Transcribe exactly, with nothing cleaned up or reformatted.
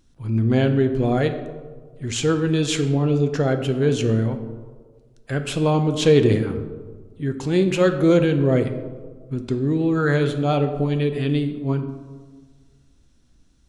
When the man replied, "Your servant is from one of the tribes of Israel," Absalom would say to him, "Your claims are good and right, but the ruler has not appointed anyone